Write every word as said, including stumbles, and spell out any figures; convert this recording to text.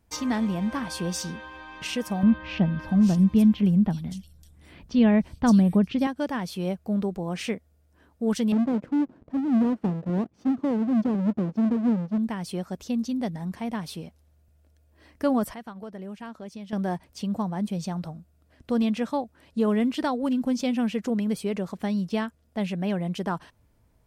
西南联大学习，师从沈从文、边之琳等人，继而到美国芝加哥大学攻读博士。五十年代初，他应邀返国，先后任教于北京的燕京大学和天津的南开大学。跟我采访过的刘沙河先生的情况完全相同。多年之后，有人知道邬宁坤先生是著名的学者和翻译家，但是没有人知道